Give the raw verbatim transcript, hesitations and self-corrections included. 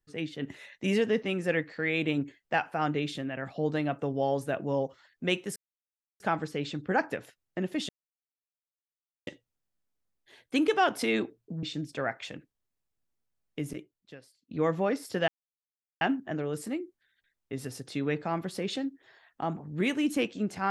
conversation. These are the things that are creating that foundation, that are holding up the walls that will make this conversation productive and efficient. Think about too, nation's direction. Is it just your voice to them and they're listening? Is this a two-way conversation? Um, really taking time